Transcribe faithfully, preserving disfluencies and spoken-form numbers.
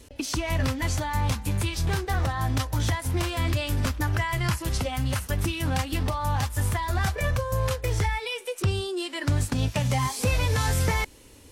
Пещеру нашла, детишкам дала, но ужасный олень тут направил свой член. Я схватила его, отсосала врагу, бежали с детьми, не вернусь никогда.